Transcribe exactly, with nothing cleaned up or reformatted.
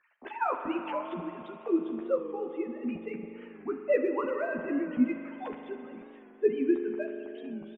How could he possibly suppose himself faulty in anything, when everyone around him repeated constantly that he was the best of kings?